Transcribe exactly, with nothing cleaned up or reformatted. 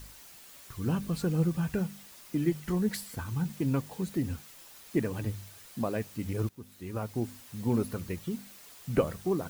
ठुला पसलहरूबाट इलेक्ट्रोनिक्स सामान किन्न खोज्दिनँ, किनभने मलाई तिनीहरूको सेवाको गुणस्तरदेखि डर पो लाग्छ।